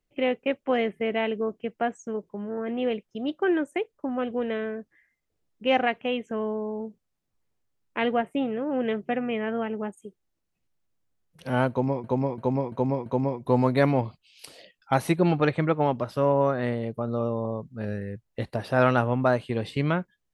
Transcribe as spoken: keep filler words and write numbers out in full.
Creo que puede ser algo que pasó como a nivel químico, no sé, como alguna guerra que hizo algo así, ¿no? Una enfermedad o algo así. Ah, ¿cómo, cómo, cómo, cómo, cómo, cómo, digamos, así como por ejemplo como pasó eh, cuando eh, estallaron las bombas de Hiroshima,